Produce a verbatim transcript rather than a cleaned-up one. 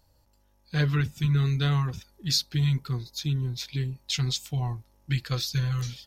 Everything on the earth is being continuously transformed because the earth